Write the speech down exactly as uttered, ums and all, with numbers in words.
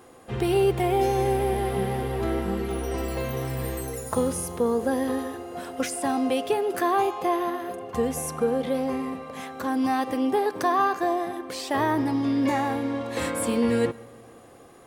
Be there Құс болып ұшсам бекен қайта түс көріп қанатыңды қағып жанымнан сен өт